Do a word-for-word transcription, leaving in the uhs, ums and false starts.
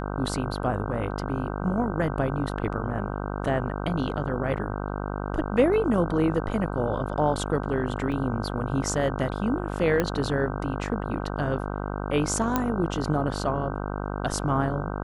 who seems, by the way, to be more read by newspaper men than any other writer, put very nobly the pinnacle of all Scribbler's dreams when he said that human affairs deserved the tribute of a sigh which is not a sob, a smile